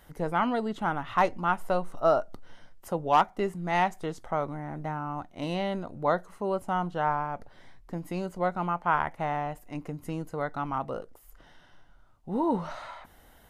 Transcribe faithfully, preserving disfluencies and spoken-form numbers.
because I'm really trying to hype myself up to walk this master's program down and work a full-time job, continue to work on my podcast, and continue to work on my books. Woo.